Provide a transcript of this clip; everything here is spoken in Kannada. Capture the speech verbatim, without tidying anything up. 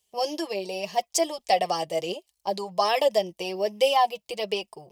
ಒಂದು ವೇಳೆ ಹಚ್ಚಲು ತಡವಾದರೆ ಅದು ಬಾಡದಂತೆ ಒದ್ದೆಯಾಗಿಟ್ಟಿರಬೇಕು.